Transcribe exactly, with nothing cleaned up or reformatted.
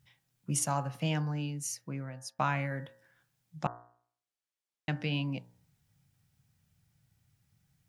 We saw the families. We were inspired by camping